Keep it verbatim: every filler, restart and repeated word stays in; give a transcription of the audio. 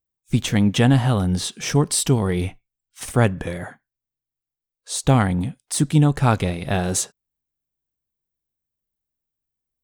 featuring Jenna Helen's short story, Threadbare, starring Tsukino Kage as